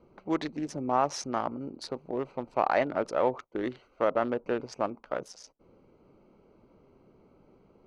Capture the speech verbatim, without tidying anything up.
wurde diese Maßnahmen sowohl vom Verein als auch durch Fördermittel des Landkreises